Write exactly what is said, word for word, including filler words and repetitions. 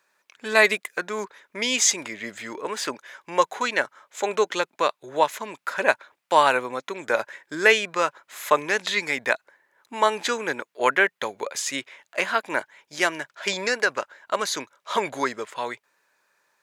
ꯂꯥꯏꯔꯤꯛ ꯑꯗꯨ ꯃꯤꯁꯤꯡꯒꯤ ꯔꯤꯚ꯭ꯌꯨ ꯑꯃꯁꯨꯡ ꯃꯈꯣꯏꯅ ꯐꯣꯡꯗꯣꯛꯂꯛꯄ ꯋꯥꯐꯝ ꯈꯔ ꯄꯥꯔꯕ ꯃꯇꯨꯡꯗ ꯂꯩꯕ ꯐꯪꯅꯗ꯭ꯔꯤꯉꯩꯗ ꯃꯥꯡꯖꯧꯅꯅ ꯑꯣꯔꯗꯔ ꯇꯧꯕ ꯑꯁꯤ ꯑꯩꯍꯥꯛꯅ ꯌꯥꯝꯅ ꯍꯩꯅꯗꯕ ꯑꯃꯁꯨꯡ ꯍꯪꯒꯣꯏꯕ ꯐꯥꯎꯏ ꯫